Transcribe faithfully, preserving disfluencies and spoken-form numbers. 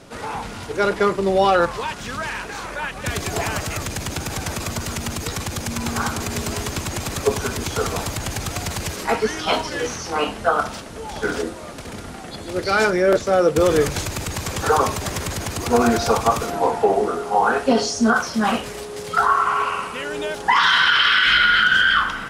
We got him coming from the water. Watch your ass! Bad guys attacking! I just can't do this tonight, Philip. There's a guy on the other side of the building. Come. Blow yourself up into a hole and hide. Yeah, just not tonight. Near enough.